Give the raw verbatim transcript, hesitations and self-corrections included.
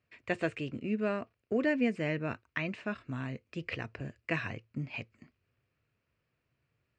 dass das Gegenüber oder wir selber einfach mal die Klappe gehalten hätten.